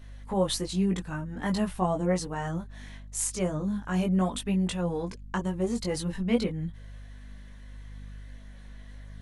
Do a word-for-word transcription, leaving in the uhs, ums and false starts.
Course that you'd come, and her father as well. Still, I had not been told other visitors were forbidden.